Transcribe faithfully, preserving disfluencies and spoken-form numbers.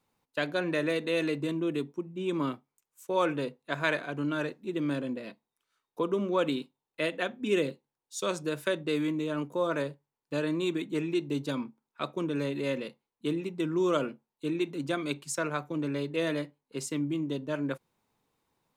caggal nde leyɗele dendude puɗɗima folde e hare adunare ɗiɗimere nde ko ɗum waɗi e ɗaɓɓire sosde fedde windiyankore daraniɓe ƴellidde jam hakkunde leyɗele ƴellidde lural ƴellidde jam e kisal hakkunde leyɗele e sembinde darnde